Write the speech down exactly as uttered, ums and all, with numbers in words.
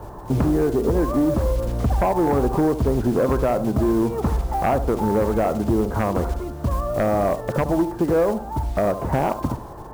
here, to introduce probably one of the coolest things we've ever gotten to do, I certainly have ever gotten to do in comics. Uh, a couple weeks ago, uh, Cap